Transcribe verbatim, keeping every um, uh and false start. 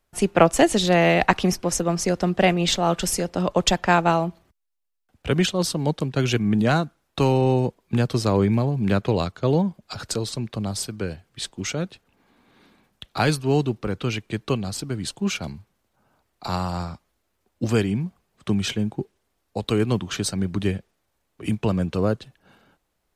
proces, že akým spôsobom si o tom premýšľal, čo si od toho očakával? Premýšľal som o tom tak, že mňa to, mňa to zaujímalo, mňa to lákalo a chcel som to na sebe vyskúšať. Aj z dôvodu preto, že keď to na sebe vyskúšam a uverím v tú myšlienku, o to jednoduchšie sa mi bude implementovať